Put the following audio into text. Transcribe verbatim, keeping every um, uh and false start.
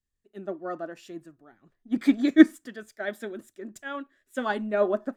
in the world that are shades of brown you could use to describe someone's skin tone, so I know what the